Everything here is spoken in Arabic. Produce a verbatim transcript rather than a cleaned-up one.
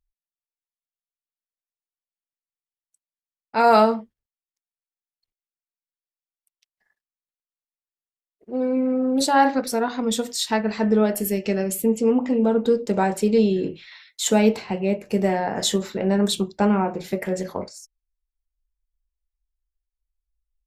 اه. مم، مش عارفة بصراحة، ما شفتش حاجة لحد دلوقتي زي كده، بس انتي ممكن برضو تبعتيلي شوية حاجات كده اشوف، لان انا مش مقتنعة بالفكرة دي خالص.